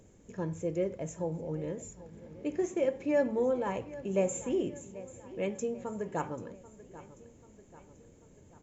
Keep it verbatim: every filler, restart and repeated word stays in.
considered as homeowners because they appear more like lessees renting from the government.